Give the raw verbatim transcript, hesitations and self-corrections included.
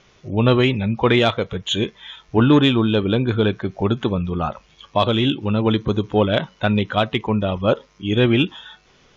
உணவை நன்கொடையாக பெற்று உள்ளூரில் உள்ள விலங்குகளுக்கு கொடுத்து வந்துள்ளார். பகலில் உணவளிப்பது போல தன்னை காட்டிக்கொண்ட அவர் இரவில்